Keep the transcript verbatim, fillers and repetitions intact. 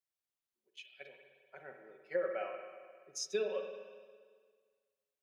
which I don't I don't really care about, it's still a,